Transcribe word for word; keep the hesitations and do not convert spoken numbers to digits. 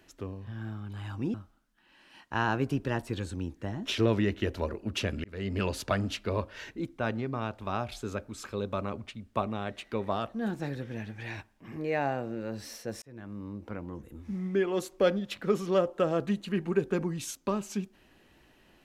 To... Naomi? A vy té práci rozumíte? Člověk je tvor učenlivej, milost paničko. I ta nemá tvář se za kus chleba naučí panáčkovat. No tak dobrá, dobrá. Já se synem promluvím. Milost paničko zlatá, dyť vy budete můj spasit.